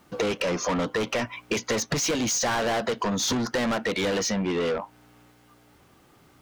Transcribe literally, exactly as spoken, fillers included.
Biblioteca y Fonoteca está especializada de consulta de materiales en video.